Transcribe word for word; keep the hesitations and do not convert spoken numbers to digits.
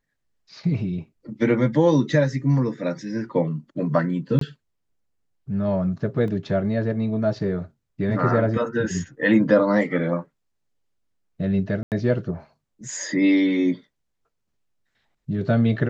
Sí. Pero me puedo duchar así como los franceses con, con pañitos. No, no te puedes duchar ni hacer ningún aseo. Tiene que ser Ah, así. entonces el internet creo. El internet es cierto. Sí. Yo también creo